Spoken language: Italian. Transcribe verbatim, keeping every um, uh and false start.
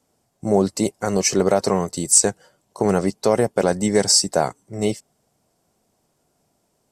Molti hanno celebrato la notizia come una vittoria per la diversità nei